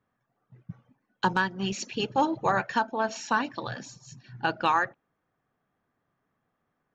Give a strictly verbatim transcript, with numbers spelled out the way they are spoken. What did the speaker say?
Among these people were a couple of cyclists, a gardener